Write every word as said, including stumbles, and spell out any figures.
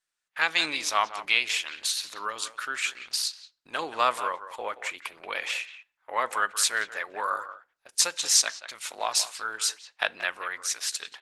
Having these obligations to the Rosicrucians, no lover of poetry can wish, however absurd they were, that such a sect of philosophers had never existed.